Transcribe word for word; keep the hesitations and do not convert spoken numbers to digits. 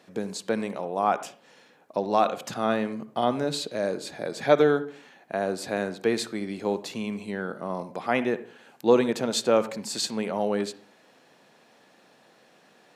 I've been spending a lot, a lot of time on this, as has Heather, as has basically the whole team here um, behind it, loading a ton of stuff consistently always.